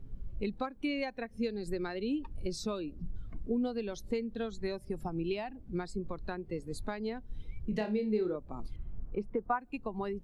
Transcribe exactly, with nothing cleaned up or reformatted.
El Parque de Atracciones de Madrid es hoy uno de los centros de ocio familiar más importantes de España y también de Europa. Este parque, como he